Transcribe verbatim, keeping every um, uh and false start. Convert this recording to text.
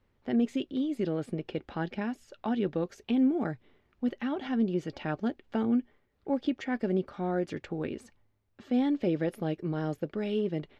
that makes it easy to listen to kid podcasts, audiobooks, and more without having to use a tablet, phone, or keep track of any cards or toys. Fan favorites like Miles the Brave and